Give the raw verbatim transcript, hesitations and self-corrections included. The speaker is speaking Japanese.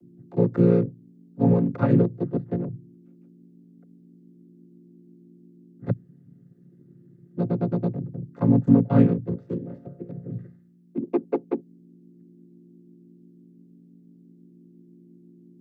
航空、主にパイロットとしての貨物のパイロットをしていました。